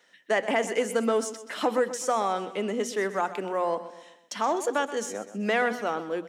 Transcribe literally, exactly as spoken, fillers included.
that has is the most covered song in the history of rock and roll. Tell us about this yeah. marathon, Luke.